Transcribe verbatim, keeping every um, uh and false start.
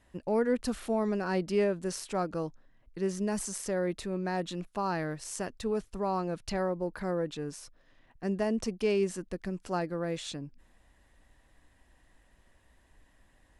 In order to form an idea of this struggle, it is necessary to imagine fire set to a throng of terrible courages, and then to gaze at the conflagration.